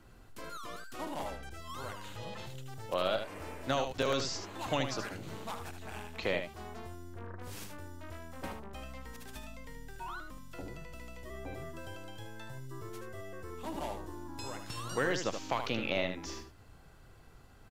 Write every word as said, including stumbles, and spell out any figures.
What? No, there was points of... Okay. Where is the fucking end?